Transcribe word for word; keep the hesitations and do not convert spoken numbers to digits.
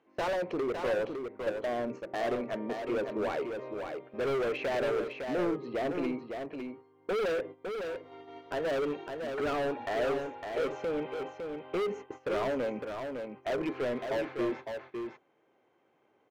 silently records, turns, adding a mysterious voice. The river shadows moves gently, gently, over, over, uneven, ground as a scene, a scene is surrounding, surrounding every frame of this, of this